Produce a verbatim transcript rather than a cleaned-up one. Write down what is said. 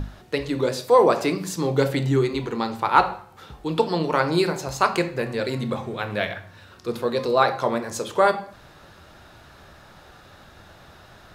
Thank you guys for watching. Semoga video ini bermanfaat untuk mengurangi rasa sakit dan nyeri di bahu Anda ya. Don't forget to like, comment, and subscribe.